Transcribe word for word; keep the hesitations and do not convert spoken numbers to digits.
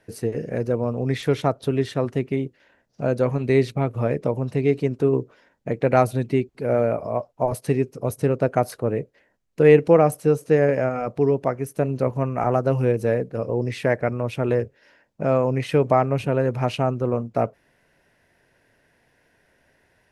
হয়েছে। আহ, যেমন উনিশশো সাতচল্লিশ সাল থেকেই আহ, যখন দেশ ভাগ হয় তখন থেকে কিন্তু একটা রাজনৈতিক আহ, অ- অস্থির- অস্থিরতা কাজ করে। তো এরপর আস্তে আস্তে আহ, পূর্ব পাকিস্তান যখন আলাদা হয়ে যায় উনিশশো একান্ন সালে, উনিশশো বায়ান্ন সালে ভাষা আন্দোলন,